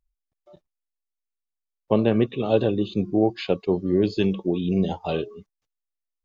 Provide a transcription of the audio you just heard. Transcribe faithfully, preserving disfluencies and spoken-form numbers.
Von der mittelalterlichen Burg Châteauvieux sind Ruinen erhalten.